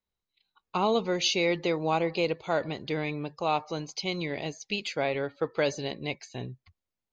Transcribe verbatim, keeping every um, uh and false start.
Oliver shared their Watergate apartment during McLaughlin's tenure as speechwriter for President Nixon.